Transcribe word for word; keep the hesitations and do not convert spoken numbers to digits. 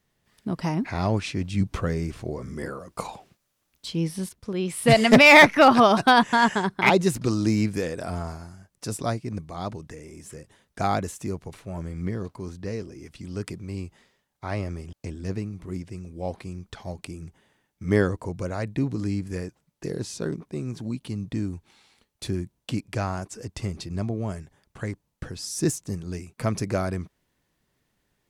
Okay. How should you pray for a miracle? Jesus, please send a miracle. I just believe that, uh, just like in the Bible days, that God is still performing miracles daily. If you look at me, I am a, a living, breathing, walking, talking miracle. But I do believe that there are certain things we can do to get God's attention. Number one, pray persistently. Come to God and